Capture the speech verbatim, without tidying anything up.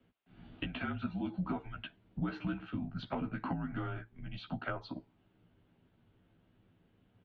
In terms of local government, West Lindfield is part of the Ku-ring-gai Municipal Council.